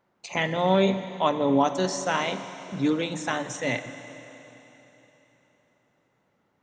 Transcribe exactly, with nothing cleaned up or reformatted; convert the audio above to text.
Canoeing on the waterside during sunset.